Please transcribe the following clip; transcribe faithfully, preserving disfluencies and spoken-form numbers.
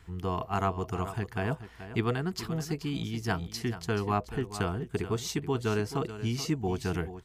좀 더 알아보도록 할까요? 이번에는 창세기 이 장 칠 절과 팔 절 그리고 십오 절에서 이십오 절을